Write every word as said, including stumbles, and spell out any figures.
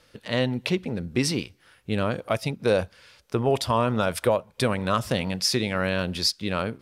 and keeping them busy. You know, I think the the more time they've got doing nothing and sitting around just, you know,